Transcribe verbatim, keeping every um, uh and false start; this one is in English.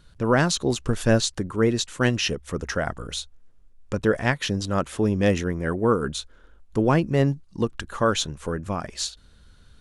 The rascals professed the greatest friendship for the trappers, but their actions not fully measuring their words, the white men looked to Carson for advice.